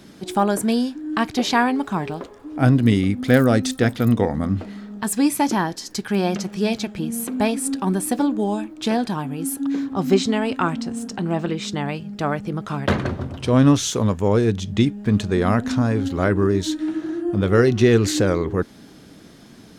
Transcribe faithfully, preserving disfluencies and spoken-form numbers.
which follows me, actor Sharon McCardle, and me, playwright Declan Gorman, as we set out to create a theatre piece based on the Civil War jail diaries of visionary artist and revolutionary Dorothy McCardle. Join us on a voyage deep into the archives, libraries, and the very jail cell where